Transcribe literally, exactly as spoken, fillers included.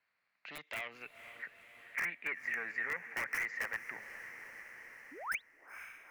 three thousand three eight zero zero four three seven two.